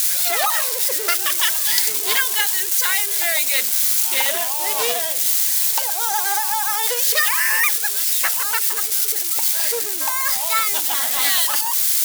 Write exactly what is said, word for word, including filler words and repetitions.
You don't got this time very good, kid. Done, Papa.